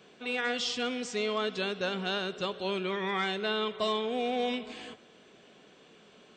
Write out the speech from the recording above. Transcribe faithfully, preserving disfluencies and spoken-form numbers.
طلع الشمس وجدها تطلع على قوم